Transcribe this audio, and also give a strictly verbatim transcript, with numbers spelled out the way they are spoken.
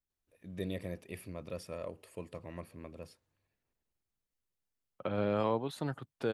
الدنيا كانت ايه في المدرسة او طفولتك عموما في المدرسة؟ أه هو بص انا كنت